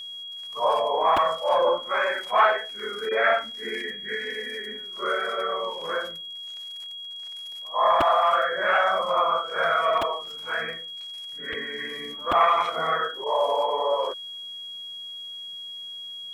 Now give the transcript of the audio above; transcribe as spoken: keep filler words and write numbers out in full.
So our foes may fight to the end, T Gs will win. I am a Delta Saint, means honor, glory.